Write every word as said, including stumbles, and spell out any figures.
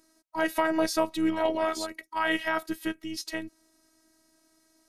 I find myself doing that a lot, like, I have to fit these ten